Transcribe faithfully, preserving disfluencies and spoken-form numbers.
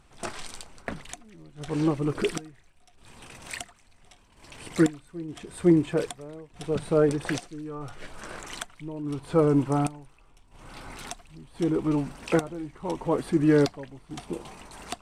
Have another look at the spring swing, ch swing check valve. As I say, this is the uh, non-return valve. You see a little bit of, I don't, you can't quite see the air bubble, so it's not